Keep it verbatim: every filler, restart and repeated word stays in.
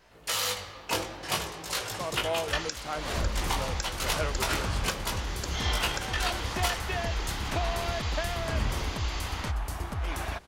Ball, how many times did you go head over this? Intercepted! Toy Parrish!